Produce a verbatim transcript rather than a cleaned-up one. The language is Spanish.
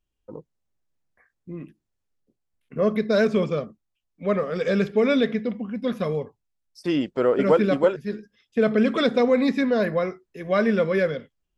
¿no? Mm, No, quita eso, o sea, bueno, el, el spoiler le quita un poquito el sabor, Sí, pero pero si igual, la, igual, si, si la película está buenísima, igual, igual y la voy a ver.